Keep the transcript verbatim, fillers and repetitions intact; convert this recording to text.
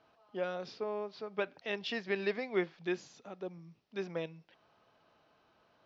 Yeah, so so but and she's been living with this other m- this man.